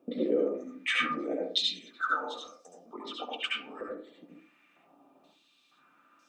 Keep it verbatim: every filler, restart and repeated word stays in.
Yeah, true that, because I always want to work.